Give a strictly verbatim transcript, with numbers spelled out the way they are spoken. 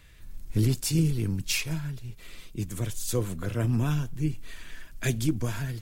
Летели, мчали, и дворцов громады огибали.